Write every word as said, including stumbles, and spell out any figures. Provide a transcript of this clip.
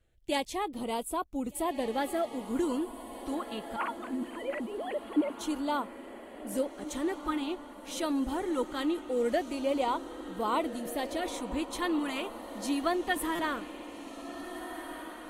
त्याच्या घराचा पुढचा दरवाजा उघडून तो एका अंधाऱ्या दिवारात शिरला, जो अचानकपणे शंभर लोकांनी ओरडत दिलेल्या वाढदिवसाच्या शुभेच्छांमुळे जिवंत झाला.